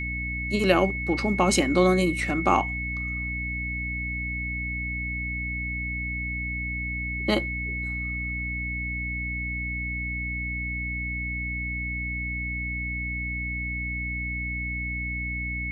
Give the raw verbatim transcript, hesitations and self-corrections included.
医疗补充保险都能给你全报。嗯，